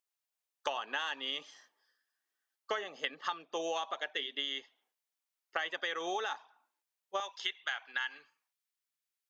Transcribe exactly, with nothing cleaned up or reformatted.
ก่อนหน้านี้ก็ยังเห็นทำตัวปกติดีใครจะไปรู้ล่ะว่าคิดแบบนั้น